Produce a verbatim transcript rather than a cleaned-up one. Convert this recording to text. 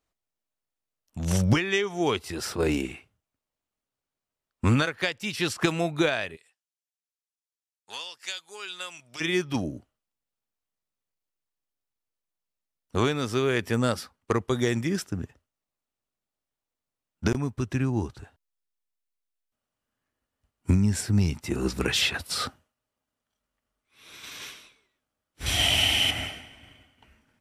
в блевоте своей, в наркотическом угаре, в алкогольном бреду. Вы называете нас пропагандистами? Да мы патриоты. Не смейте возвращаться.